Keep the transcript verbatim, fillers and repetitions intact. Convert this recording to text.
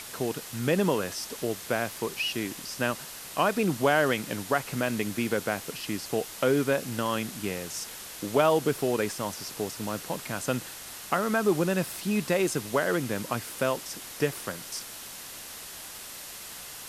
called Minimalist or Barefoot shoes. Now, I've been wearing and recommending Vivo Barefoot shoes for over nine years, well before they started supporting my podcast. And I remember within a few days of wearing them, I felt different.